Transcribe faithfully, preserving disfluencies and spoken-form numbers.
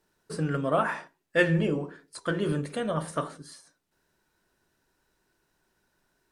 N lemraḥ, allen-iw ttqellibent kan ɣef teɣtest.